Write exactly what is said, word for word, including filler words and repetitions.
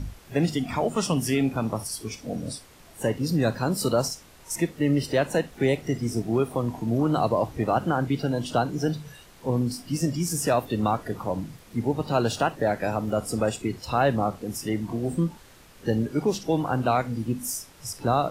wenn ich den kaufe, schon sehen kann, was es für Strom ist. Seit diesem Jahr kannst du das. Es gibt nämlich derzeit Projekte, die sowohl von Kommunen, aber auch privaten Anbietern entstanden sind, und die sind dieses Jahr auf den Markt gekommen. Die Wuppertaler Stadtwerke haben da zum Beispiel Talmarkt ins Leben gerufen, denn Ökostromanlagen, die gibt's, ist klar,